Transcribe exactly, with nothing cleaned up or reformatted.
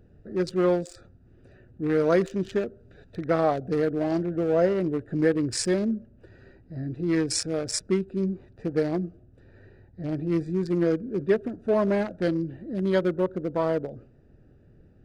Israel's relationship to God. They had wandered away and were committing sin, and he is uh, speaking to them, and he is using a, a different format than any other book of the Bible.